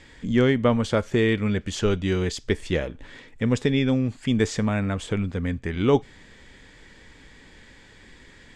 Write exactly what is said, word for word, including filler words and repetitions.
Y hoy vamos a hacer un episodio especial. Hemos tenido un fin de semana absolutamente loco.